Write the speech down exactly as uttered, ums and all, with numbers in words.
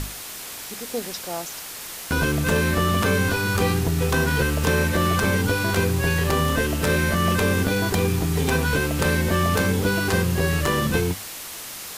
Keep your fingers crossed.